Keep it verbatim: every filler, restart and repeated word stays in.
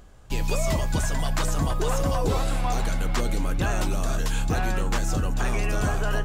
Yeah, bust em up, bust em up, bust em up, bust em up. I got the plug in my dialogue. I get the rats on them pounds.